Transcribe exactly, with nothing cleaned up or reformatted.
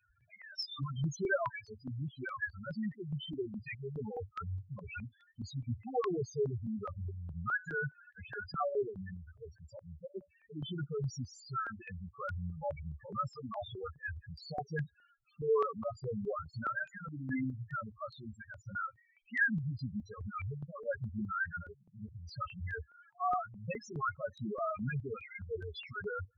那么你资料开始进行需要，那这个必须的这个这个可能就是做了所有的这个matter是超我们的这种必须的 purposes served as the present involvement for lesson also work as consultant for lesson one. So now that's going to be the kind of questions that have sent out. Here's the two details. Now, here's how I can do my discussion here. Uh, basically, I like to uh, make a translator for the